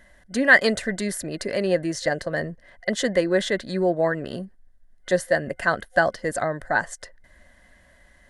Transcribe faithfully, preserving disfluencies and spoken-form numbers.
Do not introduce me to any of these gentlemen, and should they wish it, you will warn me." Just then the Count felt his arm pressed.